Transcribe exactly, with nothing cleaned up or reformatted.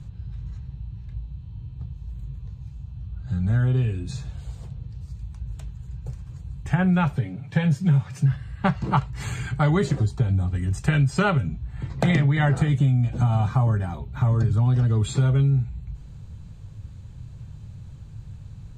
And there it is. ten nothing. ten, no, it's not. I wish it was ten nothing. It's ten seven. And we are taking uh, Howard out. Howard is only going to go seven.